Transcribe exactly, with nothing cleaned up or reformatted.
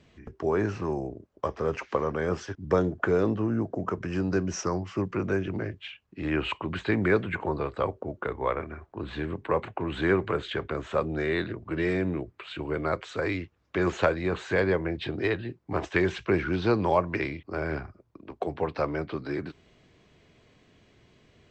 Depois o Atlético Paranaense bancando e o Cuca pedindo demissão, surpreendentemente. E os clubes têm medo de contratar o Cuca agora, né? Inclusive o próprio Cruzeiro parece que tinha pensado nele, o Grêmio, se o Renato sair, pensaria seriamente nele, mas tem esse prejuízo enorme aí, né? Do comportamento dele.